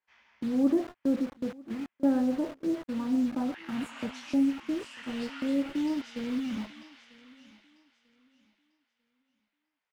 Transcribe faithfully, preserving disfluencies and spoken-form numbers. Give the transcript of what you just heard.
Wood to the Christmas drive is lined by an extensive recreational green belt.